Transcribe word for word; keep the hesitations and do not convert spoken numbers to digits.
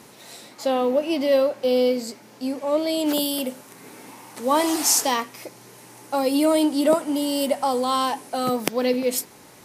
So what you do is you only need one stack, or you only, you don't need a lot of whatever you're